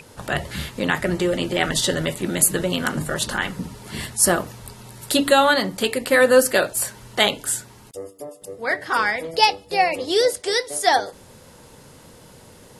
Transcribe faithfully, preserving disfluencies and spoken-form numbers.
but you're not going to do any damage to them if you miss the vein on the first time. So keep going and take good care of those goats. Thanks. Work hard. Get dirty. Use good soap.